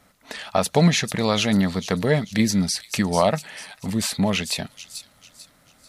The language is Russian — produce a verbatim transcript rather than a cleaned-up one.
А с помощью приложения вэ тэ бэ Business кью ар вы сможете